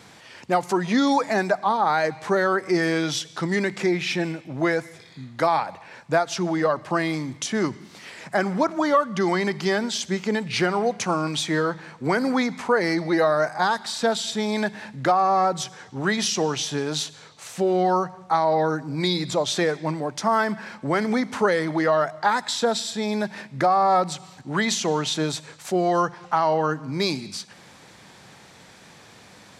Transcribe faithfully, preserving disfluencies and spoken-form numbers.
Now, for you and I, prayer is communication with God. That's who we are praying to. And what we are doing, again, speaking in general terms here, when we pray, we are accessing God's resources for our needs. I'll say it one more time. When we pray, we are accessing God's resources for our needs.